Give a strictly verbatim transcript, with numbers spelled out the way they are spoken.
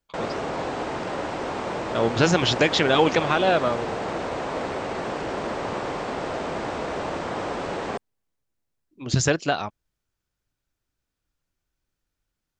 خلاص. او المسلسل ما شدكش من اول كام حلقه ما... مسلسلات لا.